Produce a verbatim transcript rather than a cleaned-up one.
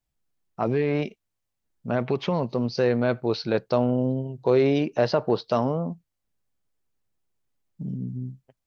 अभी मैं पूछूं तुमसे, मैं पूछ लेता हूँ कोई ऐसा पूछता हूँ। हम्म,